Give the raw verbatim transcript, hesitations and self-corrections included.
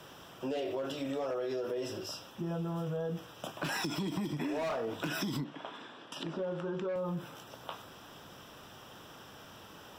Nate, what do you do on a regular basis? Get under my bed. Why? Because there's, um...